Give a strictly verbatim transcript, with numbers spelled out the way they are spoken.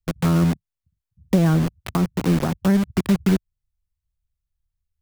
um, and constantly reference because he was